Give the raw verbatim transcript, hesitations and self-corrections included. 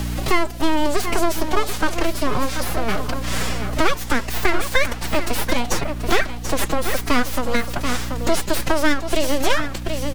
Так, высказался прочь по открытию офиса НАТО. Давайте так, сам факт этой встречи, да, то, что он состоялся в НАТО, то, что сказал президент,